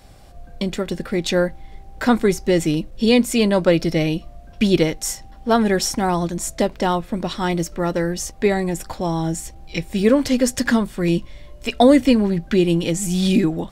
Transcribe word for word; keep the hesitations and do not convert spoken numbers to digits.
interrupted the creature. Comfrey's busy. He ain't seeing nobody today. Beat it. Lavender snarled and stepped out from behind his brothers, baring his claws. If you don't take us to Comfrey, the only thing we'll be beating is you.